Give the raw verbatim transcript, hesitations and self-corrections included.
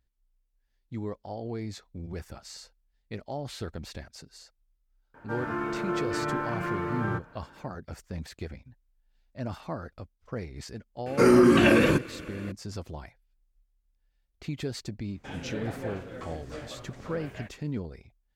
You are always with us in all circumstances. Lord, teach us to offer you a heart of thanksgiving and a heart of praise in all the experiences of life. Teach us to be joyful always, to pray continually,